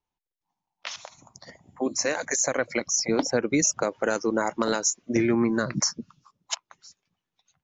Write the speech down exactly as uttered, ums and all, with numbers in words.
Potser aquesta reflexió servisca per a adonar-me-les d'il·luminats.